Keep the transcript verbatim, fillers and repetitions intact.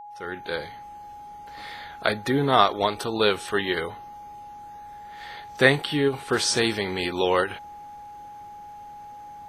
Third day. I do not want to live for you. Thank you for saving me, Lord.